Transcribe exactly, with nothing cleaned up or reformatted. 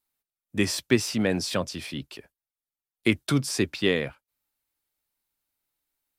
des spécimens scientifiques. Et toutes ces pierres